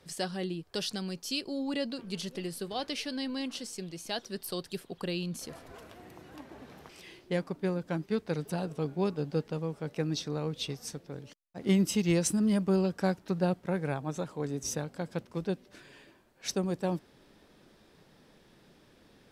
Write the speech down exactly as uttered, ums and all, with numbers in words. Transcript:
взагалі. Тож на меті у уряду діджиталізувати щонайменше сімдесят відсотків українців. Я купила компьютер за два года до того, как я начала учиться только. И интересно мне было, как туда программа заходит вся, как откуда, что мы там